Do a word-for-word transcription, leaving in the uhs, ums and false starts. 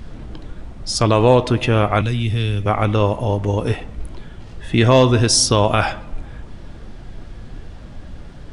صلواتك عليه وعلى آبائه في هذه الساعة